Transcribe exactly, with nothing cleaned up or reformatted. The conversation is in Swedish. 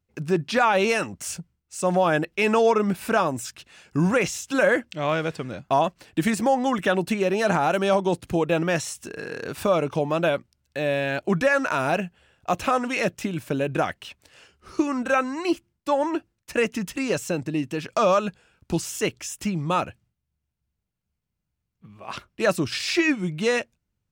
The Giant, som var en enorm fransk wrestler. Ja, jag vet om det. Ja, det finns många olika noteringar här, men jag har gått på den mest eh, förekommande. Eh, och den är att han vid ett tillfälle drack etthundranitton trettiotre centiliters öl på sex timmar. Va? Det är alltså tjugo